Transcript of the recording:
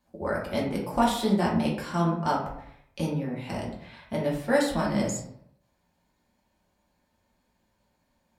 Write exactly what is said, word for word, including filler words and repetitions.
work and the question that may come up in your head. And the first one is,